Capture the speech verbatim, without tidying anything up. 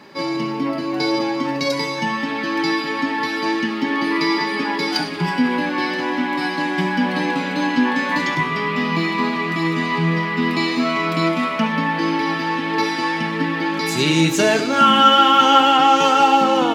Ці це